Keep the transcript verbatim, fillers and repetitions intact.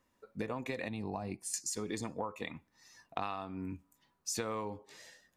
they don't get any likes, so it isn't working. Um, so